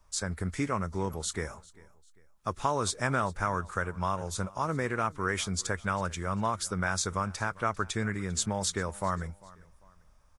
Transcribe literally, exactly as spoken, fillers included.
and compete on a global scale. Apollo's M L-powered credit models and automated operations technology unlocks the massive untapped opportunity in small-scale farming.